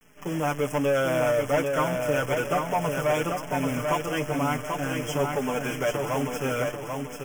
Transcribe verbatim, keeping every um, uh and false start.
We hebben van de buitenkant uh, hebben de dakpannen verwijderd en een gat erin gemaakt. En zo konden we dus bij de brand... Uh, brand